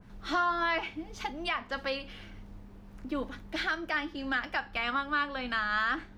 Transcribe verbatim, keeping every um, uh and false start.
ฮายฉันอยากจะไปอยู่ท่ามกลางหิมะกับแกมากๆเลยนะ